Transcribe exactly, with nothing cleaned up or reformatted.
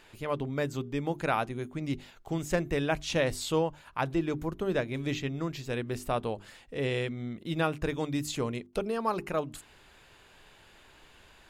chiamato un mezzo democratico e quindi consente l'accesso a delle opportunità che invece non ci sarebbe stato ehm, in altre condizioni. Torniamo al crowdfunding.